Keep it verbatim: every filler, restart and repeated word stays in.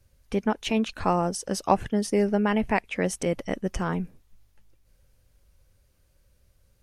did not change cars as often as the other manufacturers did at the time.